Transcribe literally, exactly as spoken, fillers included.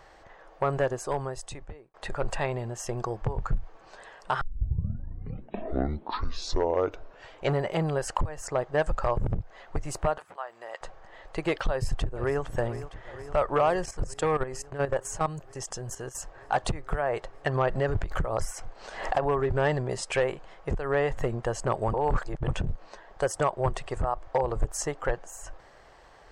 one that is almost too big to contain in a single book. A countryside. In an endless quest like Nabokov, with his butterfly net, to get closer to the real thing. But writers of stories know that some distances are too great and might never be crossed, and will remain a mystery if the rare thing does not want to give it, does not want to give up all of its secrets.